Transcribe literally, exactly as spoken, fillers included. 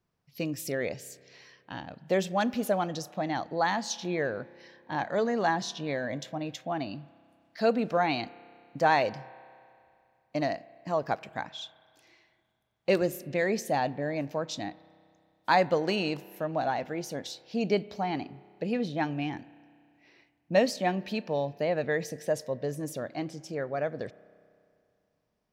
things serious. Uh, there's one piece I want to just point out. Last year, uh, early last year in twenty twenty, Kobe Bryant died in a helicopter crash. It was very sad, very unfortunate. I believe, from what I've researched, he did planning, but he was a young man. Most young people, they have a very successful business or entity or whatever they're